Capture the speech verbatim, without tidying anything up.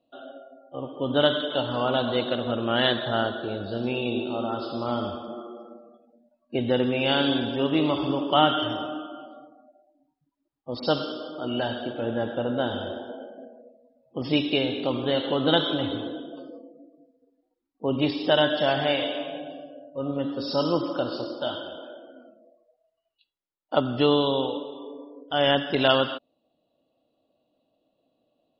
और कुदरत का हवाला देकर फरमाया था कि ज़मीन और आसमान के दरमियान जो भी मखलूक़ात है वो सब अल्लाह की पैदा करदा है, उसी के कब्ज़े कुदरत में है। वो जिस तरह चाहे उनमें तसर्रुफ कर सकता है। अब जो आयत तिलावत